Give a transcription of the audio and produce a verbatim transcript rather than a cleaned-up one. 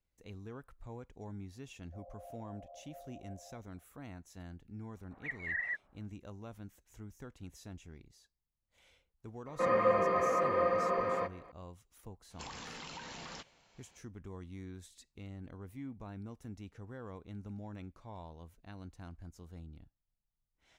a lyric poet or musician who performed chiefly in southern France and northern Italy in the eleventh through thirteenth centuries. The word also means a singer, especially of folk songs. Here's troubadour used in a review by Milton D. Carrero in The Morning Call of Allentown, Pennsylvania.